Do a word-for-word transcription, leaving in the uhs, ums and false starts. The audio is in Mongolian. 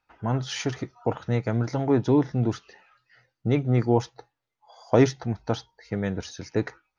Мандушир бурхныг амарлингуй зөөлөн дүрт, нэг нэгүрт, хоёрт моторт хэмээн дүрсэлдэг.